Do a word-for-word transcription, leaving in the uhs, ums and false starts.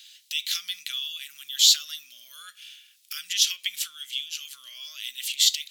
they come and go, and when you're selling more, I'm just hoping for reviews overall, and if you stick